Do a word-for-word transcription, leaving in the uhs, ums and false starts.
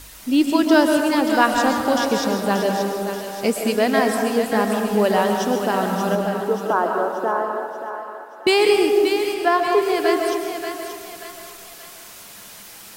لیف و جاسمین از وحشت خشکشان زده بود. استیون از روی زمین بلند شد و آنها را دید و فریاد زد: برید برید وقتی نوشت